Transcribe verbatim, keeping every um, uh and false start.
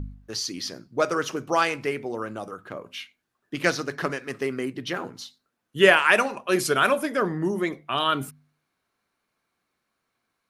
this season, whether it's with Brian Daboll or another coach, because of the commitment they made to Jones. Yeah, I don't listen. I don't think they're moving on